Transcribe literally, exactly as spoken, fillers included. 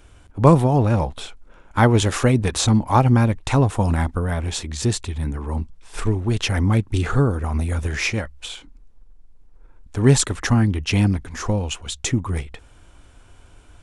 Above all else, I was afraid that some automatic telephone apparatus existed in the room through which I might be heard on the other ships. The risk of trying to jam the controls was too great.